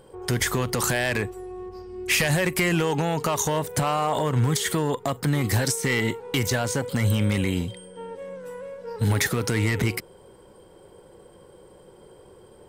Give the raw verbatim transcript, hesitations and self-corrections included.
तुझको तो खैर शहर के लोगों का खौफ था और मुझको अपने घर से इजाजत नहीं मिली। मुझको तो ये भी